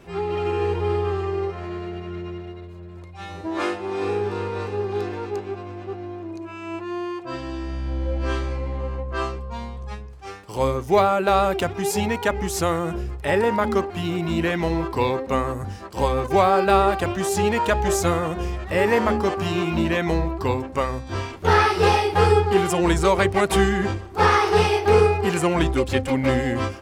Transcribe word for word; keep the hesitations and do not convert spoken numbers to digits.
Revoilà Capucine et Capucin, elle est ma copine, il est mon copain. Revoilà Capucine et Capucin, elle est ma copine, il est mon copain. Voyez-vous, ils ont les oreilles pointues. Voyez-vous, ils ont les deux pieds tout nus.